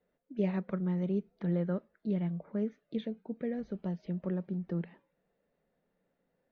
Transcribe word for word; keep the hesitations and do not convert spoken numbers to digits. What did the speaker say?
Viaja por Madrid, Toledo y Aranjuez y recupera su pasión por la pintura.